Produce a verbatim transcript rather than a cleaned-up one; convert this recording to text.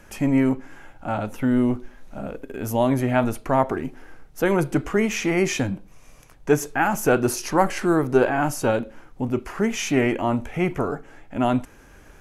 continue uh, through uh, as long as you have this property. Second was depreciation. This asset, the structure of the asset, will depreciate on paper and on